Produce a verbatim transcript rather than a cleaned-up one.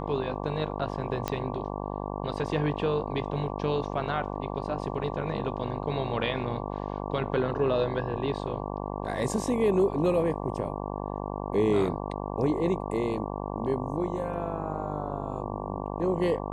podría tener ascendencia hindú. No sé si has visto, visto muchos fanart y cosas así por internet y lo ponen como moreno, con el pelo enrulado en vez de liso. Ah, eso sí que no, no lo había escuchado. Eh, ah. Oye, Eric, eh, me voy a... Tengo que